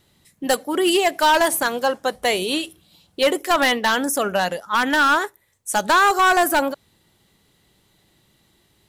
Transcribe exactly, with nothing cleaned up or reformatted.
இந்த குறுகிய கால சங்கல்பத்தை எடுக்க வேண்டாம்னு சொல்றாரு. ஆனா சதாகால சங்க